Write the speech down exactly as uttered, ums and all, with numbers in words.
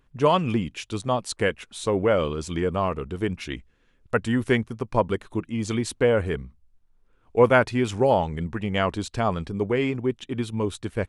John Leech does not sketch so well as Leonardo da Vinci, but do you think that the public could easily spare him? Or that he is wrong in bringing out his talent in the way in which it is most effective?